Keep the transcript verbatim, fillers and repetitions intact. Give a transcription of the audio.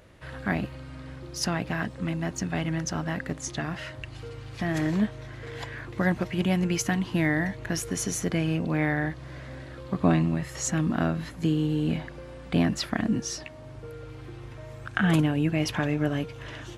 Alright, so I got my meds and vitamins, all that good stuff. Then we're going to put Beauty and the Beast on here because this is the day where we're going with some of the dance friends. I know, you guys probably were like,